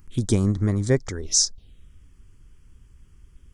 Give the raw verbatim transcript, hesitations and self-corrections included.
he gained many victories.